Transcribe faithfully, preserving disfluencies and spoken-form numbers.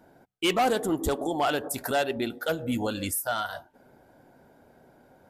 ibadatun taqumu ala tikrar bil qalbi wal lisan